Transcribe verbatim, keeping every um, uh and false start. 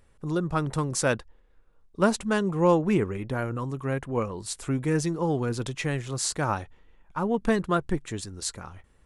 And Limpang Tung said, "Lest men grow weary down on the great worlds, through gazing always at a changeless sky, I will paint my pictures in the sky.